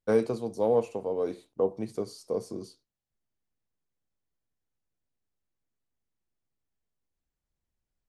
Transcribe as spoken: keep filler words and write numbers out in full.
Er hält das Wort Sauerstoff, aber ich glaube nicht, dass es das ist.